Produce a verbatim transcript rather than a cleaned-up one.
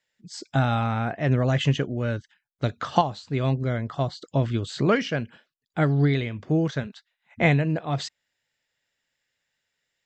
uh, and the relationship with the cost, the ongoing cost of your solution, are really important. And, and I've